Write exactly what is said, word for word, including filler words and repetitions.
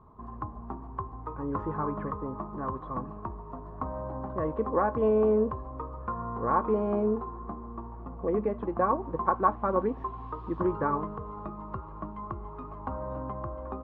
and you'll see how interesting that will turn. Yeah, you keep wrapping, wrapping. When you get to the down, the part, last part of it, you glue it down.